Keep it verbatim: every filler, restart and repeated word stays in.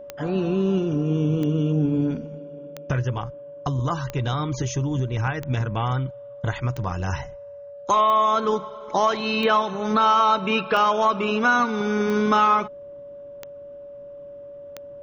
तर्जमा, अल्लाह के नाम से शुरू जो निहायत मेहरबान रहमत वाला है। क़ालू तय्यरना बिका व बिमन मअक,